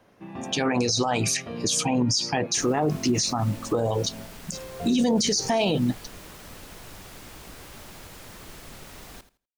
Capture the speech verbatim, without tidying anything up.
During his life, his fame spread throughout the Islamic world, even to Spain.